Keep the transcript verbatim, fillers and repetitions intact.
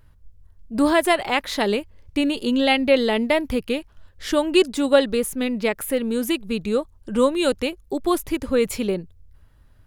দুহাজার এক সালে তিনি ইংল্যান্ডের লন্ডন থেকে সঙ্গীত যুগল বেসমেন্ট জ্যাক্সের মিউজিক ভিডিও 'রোমিও'তে উপস্থিত হয়েছিলেন।